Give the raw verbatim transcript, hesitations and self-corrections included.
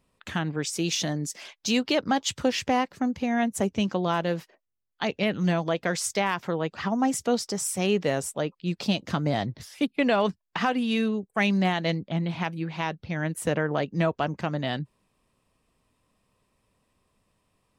conversations. Do you get much pushback from parents? I think a lot of, I, I don't know, like our staff are like, how am I supposed to say this? Like, you can't come in, you know, how do you frame that? And, and have you had parents that are like, nope, I'm coming in?